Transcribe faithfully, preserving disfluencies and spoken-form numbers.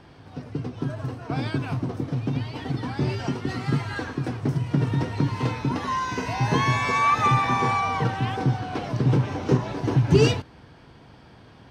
Diana.